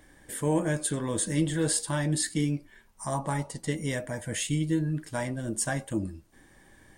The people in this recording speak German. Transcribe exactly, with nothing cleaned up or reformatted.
Bevor er zur Los Angeles Times ging, arbeitete er bei verschiedenen kleineren Zeitungen.